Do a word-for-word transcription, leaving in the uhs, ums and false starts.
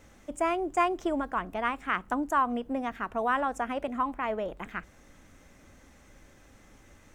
แจ้งแจ้งคิวมาก่อนก็ได้ค่ะต้องจองนิดนึงอะค่ะเพราะว่าเราจะให้เป็นห้อง ไพรเวท นะคะ